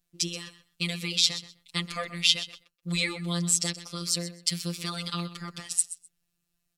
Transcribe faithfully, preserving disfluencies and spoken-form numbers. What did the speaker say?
idea, innovation, and partnership, we're one step closer to fulfilling our purpose.